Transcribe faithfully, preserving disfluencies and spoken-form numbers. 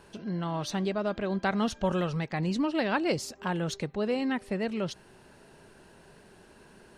nos han llevado a preguntarnos por los mecanismos legales a los que pueden acceder los